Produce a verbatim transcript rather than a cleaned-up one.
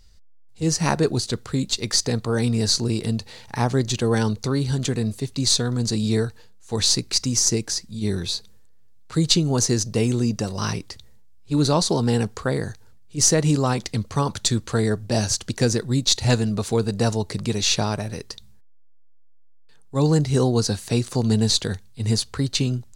His habit was to preach extemporaneously and averaged around three hundred fifty sermons a year for sixty-six years. Preaching was his daily delight. He was also a man of prayer. He said he liked impromptu prayer best because it reached heaven before the devil could get a shot at it. Rowland Hill was a faithful minister in his preaching